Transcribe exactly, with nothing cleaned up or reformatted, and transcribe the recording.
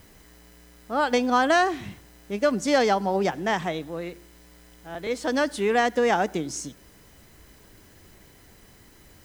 好啦，另外咧，亦都唔知道有冇人咧係會誒，你信咗主咧都有一段時